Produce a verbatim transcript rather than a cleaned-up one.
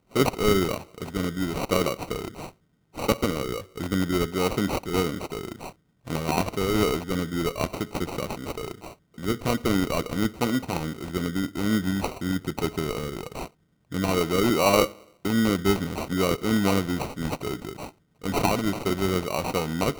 This area is going to do the startup stage. Second area is going to do the dressing steering stage. And the last area is going to do the exit discussion stage. Your company at any certain time is going to do any of these three particular areas. No matter where you are in your business, you are in one of these three stages. And part of these stages is after much